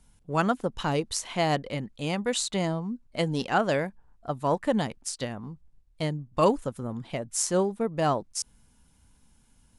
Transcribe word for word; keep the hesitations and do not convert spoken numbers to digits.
One of the pipes had an amber stem and the other a vulcanite stem, and both of them had silver belts.